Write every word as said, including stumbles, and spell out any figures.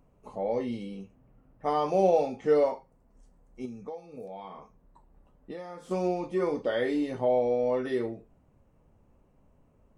可以。他們卻應講話，耶穌就對喝了。